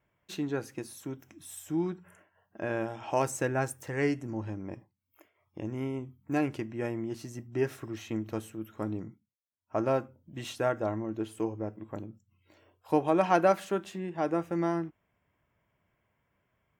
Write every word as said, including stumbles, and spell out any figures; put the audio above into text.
اینجاست که سود سود حاصل از ترید مهمه. یعنی نه اینکه بیایم یه چیزی بفروشیم تا سود کنیم. حالا بیشتر در موردش صحبت میکنیم. خب حالا هدف شد چی؟ هدف من